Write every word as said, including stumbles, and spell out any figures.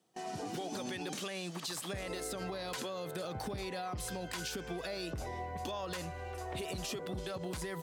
Woke up in the plane, we just landed somewhere above the equator. I'm smoking triple A, ballin', hitting triple doubles every